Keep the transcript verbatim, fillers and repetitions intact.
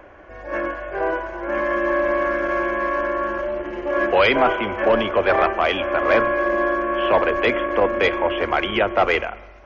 Poema sinfónico de Rafael Ferrer sobre texto de José María Tavera.